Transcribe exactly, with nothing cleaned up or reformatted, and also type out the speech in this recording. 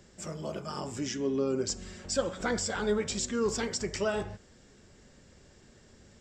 for a lot of our visual learners. So thanks to Annie Ritchie School, thanks to Claire.